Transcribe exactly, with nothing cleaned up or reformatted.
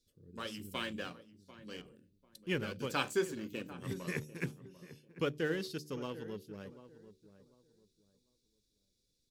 Right, you find out later. You know, the but, toxicity came from her mother. But there is just a level of like,